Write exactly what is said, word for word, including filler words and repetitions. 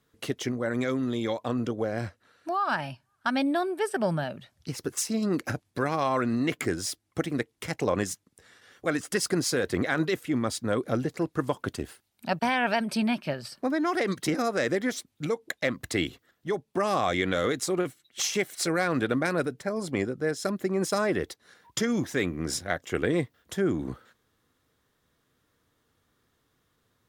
Kitchen wearing only your underwear. Why? I'm in non-visible mode. Yes, but seeing a bra and knickers putting the kettle on is... well, it's disconcerting and, if you must know, a little provocative. A pair of empty knickers? Well, they're not empty, are they? They just look empty. Your bra, you know, it sort of shifts around in a manner that tells me that there's something inside it. Two things, actually. Two.